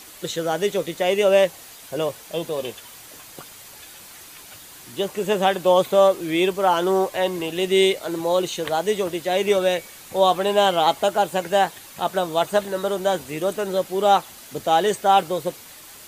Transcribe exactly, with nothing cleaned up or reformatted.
शहजादी झोटी चाहिए होवे हेलो अभी तो रही जिस किसी साढ़े दोस्त वीर भरा नूं ए नीली दी अनमोल शहजादी झोटी चाहिए होवे वो अपने नाल राबता कर सकता है। अपना व्हाट्सएप नंबर होंदा जीरो तीन सौ पूरा बतालीस सताहठ दो सौ